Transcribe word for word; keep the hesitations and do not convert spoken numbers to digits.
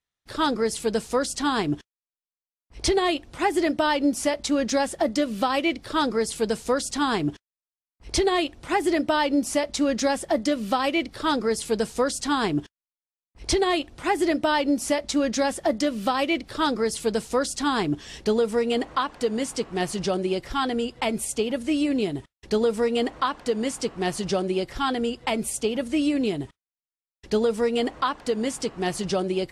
Congress for the first time. Tonight, President Biden set to address a divided Congress for the first time. Tonight, President Biden set to address a divided Congress for the first time. Tonight, President Biden set to address a divided Congress for the first time, delivering an optimistic message on the economy and State of the Union. Delivering an optimistic message on the economy and State of the Union. Delivering an optimistic message on the economy.